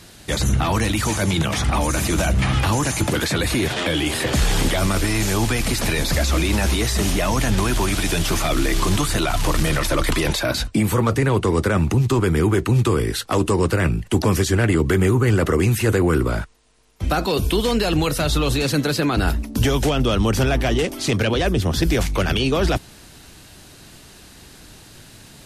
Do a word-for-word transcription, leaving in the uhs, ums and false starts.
Ahora elijo caminos, ahora ciudad. Ahora que puedes elegir, elige. Gama B M W X tres, gasolina, diésel y ahora nuevo híbrido enchufable. Condúcela por menos de lo que piensas. Infórmate en autogotran punto b m w punto es. Autogotran, tu concesionario B M W en la provincia de Huelva. Paco, ¿tú dónde almuerzas los días entre semana? Yo cuando almuerzo en la calle siempre voy al mismo sitio, con amigos, la...